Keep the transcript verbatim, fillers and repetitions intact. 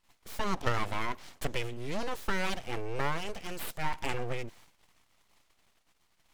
Father to be unified in mind and, and